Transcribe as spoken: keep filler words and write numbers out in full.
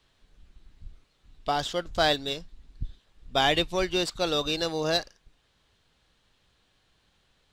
password file में by default जो इसका लॉगिन है वो है